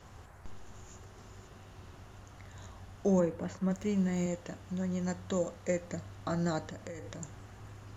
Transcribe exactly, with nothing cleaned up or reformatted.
ой посмотри на это но не на то это она то это